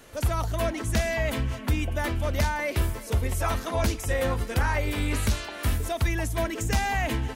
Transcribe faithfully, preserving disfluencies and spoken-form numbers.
Das Sachen, die ich sehe, weit weg von dir. So viele Sachen, die ich sehe auf der Reise. So vieles, was ich sehe,